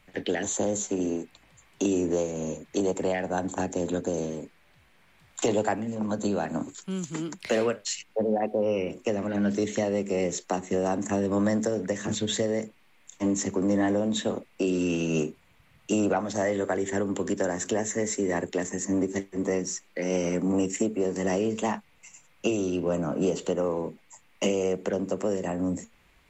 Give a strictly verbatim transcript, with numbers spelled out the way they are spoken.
clases y, y, de, y de crear danza, que es lo que, que es lo que a mí me motiva, ¿no? Uh-huh. Pero bueno, sí, es verdad que, que damos la noticia de que Espacio Danza de momento deja su sede en Secundín Alonso y, y vamos a deslocalizar un poquito las clases y dar clases en diferentes eh, municipios de la isla y bueno, y espero eh, pronto poder anunciar